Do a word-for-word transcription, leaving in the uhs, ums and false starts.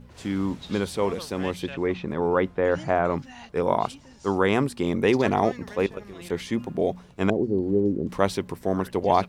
to Minnesota, similar situation. They were right there, had them, they lost. The Rams game, they went out and played like it was their Super Bowl, and that was a really impressive performance to watch.